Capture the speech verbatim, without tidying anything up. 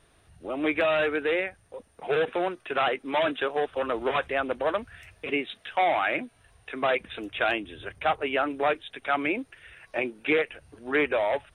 When we go over there, Hawthorn today, mind you, Hawthorn are right down the bottom. It is time to make some changes. A couple of young blokes to come in and get rid of